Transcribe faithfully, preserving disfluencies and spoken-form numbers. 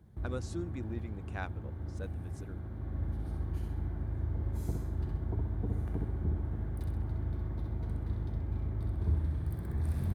"I must soon be leaving the capital," said the visitor.